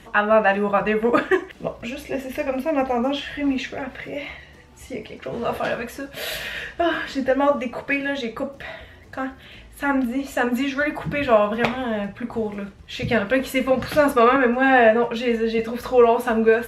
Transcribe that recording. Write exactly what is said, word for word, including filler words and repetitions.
avant d'aller au rendez-vous. Bon, juste laisser ça comme ça en attendant, je ferai mes cheveux après. S'il y a quelque chose à faire avec ça. Oh, j'ai tellement hâte de découper là, j'ai coupe quand? Samedi, samedi, je veux les couper genre vraiment euh, plus court là. Je sais qu'il y en a plein qui s'y font pousser en ce moment, mais moi euh, non, j'ai trouve trop long, ça me gosse.